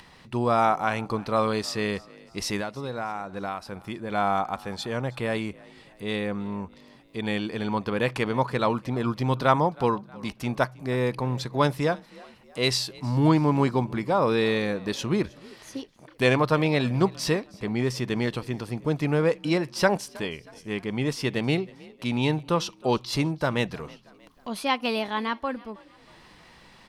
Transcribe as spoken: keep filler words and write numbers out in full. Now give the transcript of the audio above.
¿Tú has encontrado ese, ese dato de, la, de, la, de las ascensiones que hay eh, en, el, en el Monte Everest? Que vemos que la ultima, el último tramo, por distintas eh, consecuencias, es muy, muy, muy complicado de, de subir. Sí. Tenemos también el Nuptse, que mide siete mil ochocientos cincuenta y nueve, y el Changste, que mide siete mil quinientos ochenta metros. O sea que le gana por poco.